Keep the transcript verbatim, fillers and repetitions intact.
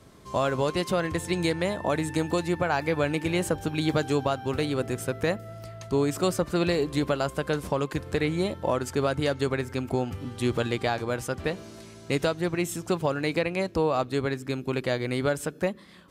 और बहुत ही अच्छा और इंटरेस्टिंग गेम है। और इस गेम को जी पर आगे बढ़ने के लिए सबसे पहले ये बात जो बात बोल रहे हैं ये बात देख सकते हैं। तो इसको सबसे पहले जी पर लास्ट तक फॉलो करते रहिए और उसके बाद ही आप जो पर इस गेम को जी पर लेके आगे बढ़ सकते हैं। नहीं तो आप जो पर इस चीज़ को फॉलो नहीं करेंगे तो आप जो पर इस गेम को लेके आगे नहीं बढ़ सकते।